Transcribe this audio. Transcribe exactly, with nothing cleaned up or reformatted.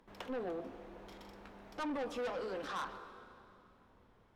หนูต้องดูคิวอย่างอื่นค่ะ